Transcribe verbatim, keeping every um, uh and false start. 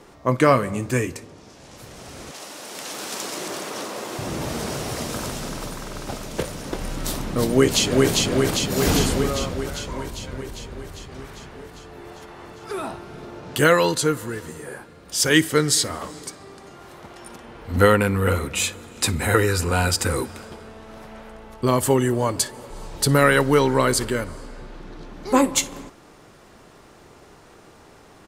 I'm going, indeed. A witch, witch, witch, witch, witch, witch, witch, witch, witch, witch. Geralt of Rivia, safe and sound. Vernon Roach, Temeria's last hope. Laugh all you want. Temeria will rise again. Roach!